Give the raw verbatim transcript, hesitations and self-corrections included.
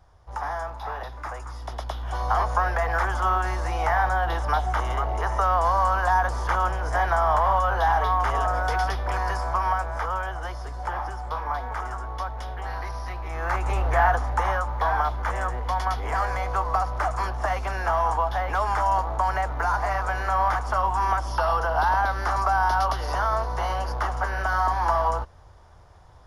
Time for that fake shit. I'm from Baton Rouge, Louisiana, this my city. It's a whole lot of shootings and a whole lot of killing. Extra clips for my tourists, extra clips for my kids. This shit get wicked, gotta stay up on my film. Young nigga bossed up, I'm taking over. No more up on that block, having no watch over my shoulder. I remember I was young, things different, now I'm old.